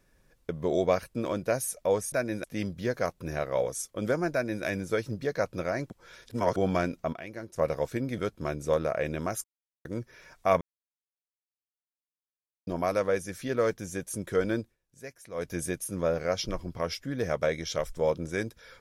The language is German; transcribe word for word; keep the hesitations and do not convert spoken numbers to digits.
beobachten und das aus dann in dem Biergarten heraus. Und wenn man dann in einen solchen Biergarten reinguckt, wo man am Eingang zwar darauf hingewiesen wird, man solle eine Maske tragen, aber normalerweise vier Leute sitzen können, sechs Leute sitzen, weil rasch noch ein paar Stühle herbeigeschafft worden sind